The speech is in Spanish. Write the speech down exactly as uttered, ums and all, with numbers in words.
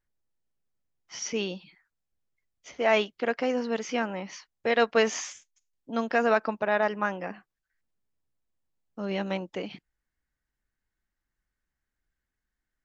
Sí, sí hay, creo que hay dos versiones, pero pues nunca se va a comparar al manga, obviamente.